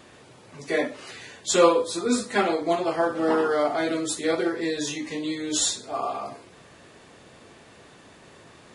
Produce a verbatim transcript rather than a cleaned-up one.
Okay, so so this is kind of one of the hardware uh, items. The other is you can use uh,